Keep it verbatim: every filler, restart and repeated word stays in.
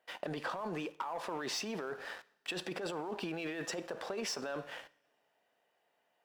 and become the alpha receiver just because a rookie needed to take the place of them